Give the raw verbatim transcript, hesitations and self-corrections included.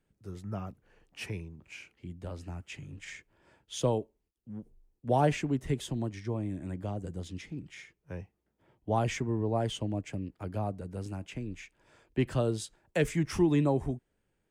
does not change. He does not change. So w- why should we take so much joy in, in a God that doesn't change? Hey. Why should we rely so much on a God that does not change? Because if you truly know who